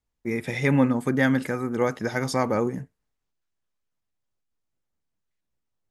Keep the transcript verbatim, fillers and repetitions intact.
ويفهمه انه المفروض يعمل كذا دلوقتي، دي حاجة صعبة أوي يعني.